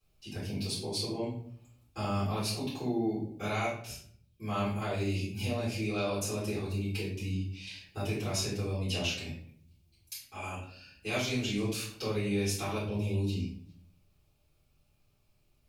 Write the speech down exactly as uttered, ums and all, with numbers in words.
takýmto spôsobom. A, ale v skutku rád mám aj nielen chvíle, ale celé tie hodiny, kedy na tej trase je to veľmi ťažké. A ja žijem život, ktorý je stále plný ľudí.